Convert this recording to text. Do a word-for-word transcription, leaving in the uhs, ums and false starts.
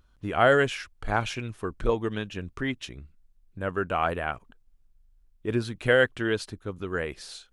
The Irish passion for pilgrimage and preaching never died out. It is a characteristic of the race.